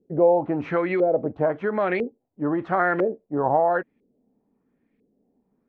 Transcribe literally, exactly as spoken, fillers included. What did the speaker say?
Gold can show you how to protect your money, your retirement, your heart,